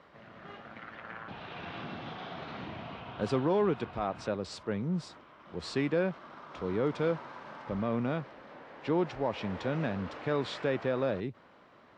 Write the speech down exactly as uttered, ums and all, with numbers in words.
As Aurora departs Alice Springs, Waseda, Toyota, Pomona, George Washington and Cal State L A